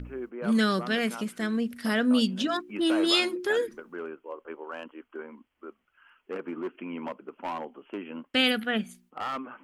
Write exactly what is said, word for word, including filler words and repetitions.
No, pero es que está muy caro. Millón quinientos. Pero pues